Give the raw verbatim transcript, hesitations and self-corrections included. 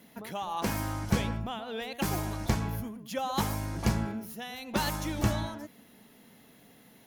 car, drink my liquor from a food jar, doing anything but you want.